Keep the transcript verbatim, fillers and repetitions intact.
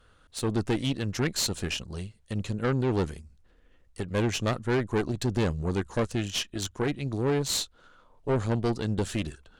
so that they eat and drink sufficiently, and can earn their living. It matters not very greatly to them whether Carthage is great and glorious, or humbled and defeated.